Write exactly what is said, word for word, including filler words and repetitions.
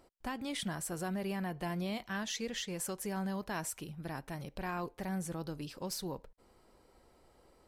Tá dnešná sa zameria na dane a širšie sociálne otázky, vrátane práv transrodových osôb.